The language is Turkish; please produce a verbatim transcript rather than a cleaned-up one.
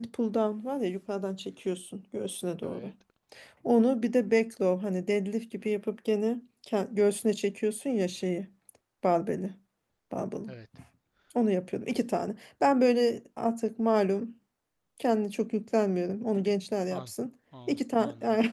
pull down var ya, yukarıdan çekiyorsun göğsüne doğru. Evet. Onu bir de back row, hani deadlift gibi yapıp gene ke- göğsüne çekiyorsun ya şeyi, barbeli. Barbell. Evet. Onu yapıyordum. iki tane. Ben böyle artık malum kendine çok yüklenmiyorum. Onu gençler An, yapsın. an, İki tane anladım.